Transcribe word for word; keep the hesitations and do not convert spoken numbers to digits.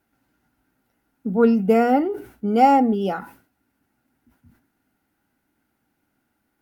بلدان نامية